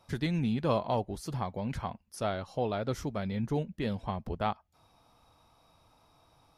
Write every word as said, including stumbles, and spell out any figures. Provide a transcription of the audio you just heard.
士丁尼的奥古斯塔广场在后来的数百年中变化不大。